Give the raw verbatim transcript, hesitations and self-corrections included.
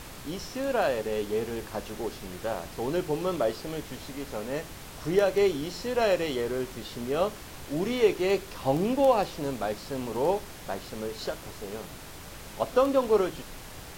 이스라엘의 예를 가지고 오십니다. 오늘 본문 말씀을 주시기 전에 구약의 이스라엘의 예를 드시며 우리에게 경고하시는 말씀으로 말씀을 시작하세요. 어떤 경고를 주,